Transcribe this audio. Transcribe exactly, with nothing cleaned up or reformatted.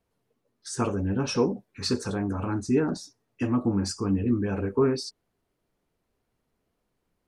Zer den eraso, ezetzaren garrantziaz, emakumezkoen egin beharrekoez...